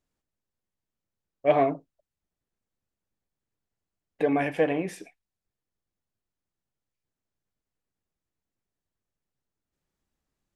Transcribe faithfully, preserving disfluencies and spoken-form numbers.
Aham. Tem uma referência.